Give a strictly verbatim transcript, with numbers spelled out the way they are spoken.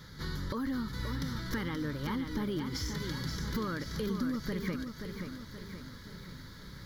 Oro para L'Oréal París por El Dúo Perfecto.